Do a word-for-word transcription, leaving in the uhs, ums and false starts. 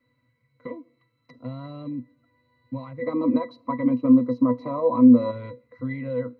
Cool. Um, well, I think I'm up next. Like I mentioned, I'm Lucas Martel. I'm the creator